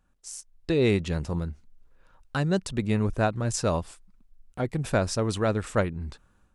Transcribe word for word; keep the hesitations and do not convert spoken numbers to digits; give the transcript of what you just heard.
Stay, gentlemen. I meant to begin with that myself. I confess I was rather frightened.